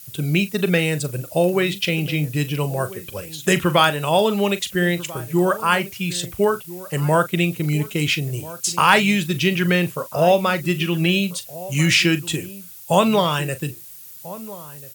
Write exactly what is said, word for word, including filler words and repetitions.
to meet the demands of an always changing digital marketplace. They provide an all-in-one experience for your I T support and marketing communication needs. I use the Ginger Men for all my digital needs. You should too. Online at the online at